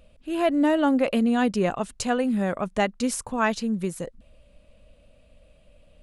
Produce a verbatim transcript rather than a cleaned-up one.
He had no longer any idea of telling her of that disquieting visit.